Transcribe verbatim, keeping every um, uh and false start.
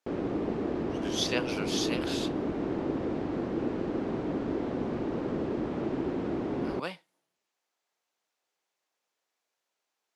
Je cherche, je cherche. Ah ouais.